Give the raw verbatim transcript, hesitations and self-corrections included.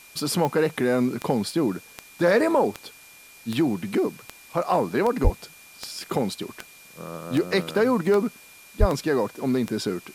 så smakar äckligare än konstgjord. Däremot, jordgubb har aldrig varit gott konstgjort. Uh. Äkta jordgubb, ganska gott om det inte är surt.